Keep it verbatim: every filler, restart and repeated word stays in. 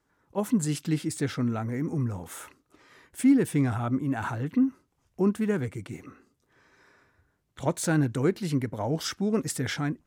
Offensichtlich ist er schon lange im Umlauf. Viele Finger haben ihn erhalten und wieder weggegeben. Trotz seiner deutlichen Gebrauchsspuren ist der Schein